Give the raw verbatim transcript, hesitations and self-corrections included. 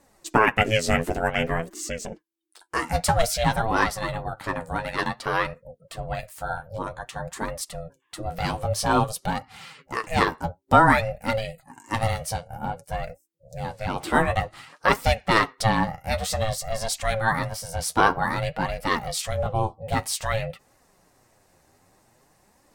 spot that he's in for the remainder of the season. Uh, until we see otherwise, and I know we're kind of running out of time to wait for longer-term trends to, to avail themselves, but uh, yeah, uh, barring any evidence of, of the you know, the alternative, I think that uh, Anderson is, is a streamer, and this is a spot where anybody that is streamable gets streamed.